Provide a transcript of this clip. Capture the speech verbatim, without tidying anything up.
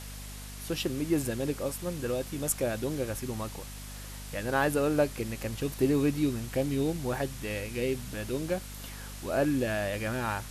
السوشيال ميديا الزمالك اصلا دلوقتي ماسكه دونجا غسيل ومكوى. يعني انا عايز اقول لك ان كان شفت له فيديو من كام يوم واحد جايب دونجا وقال يا جماعه